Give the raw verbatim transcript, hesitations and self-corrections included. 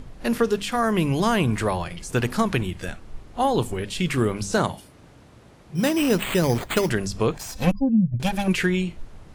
and for the charming line drawings that accompanied them, all of which he drew himself. Many of Fjell's children's books, including The Giving Tree,